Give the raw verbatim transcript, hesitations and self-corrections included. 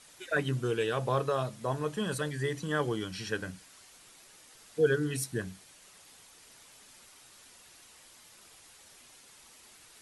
Ya gibi böyle ya. Bardağa damlatıyorsun ya sanki zeytinyağı koyuyorsun şişeden. Böyle bir viski.